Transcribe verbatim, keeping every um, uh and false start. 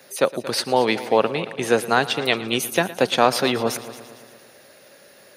у письмовій формі із зазначенням місця та часу його